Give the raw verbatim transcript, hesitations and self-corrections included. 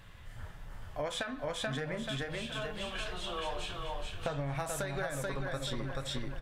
osiem, osiem, dziewięć, dziewięć, dziewięć. Myślę, że osiem. Tak, hasaj, hasaj, hasaj.